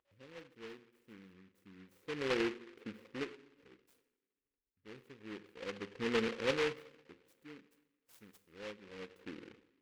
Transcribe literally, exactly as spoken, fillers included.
A high-grade team is used similarly to split states, both of which are becoming almost extinct since World War Two.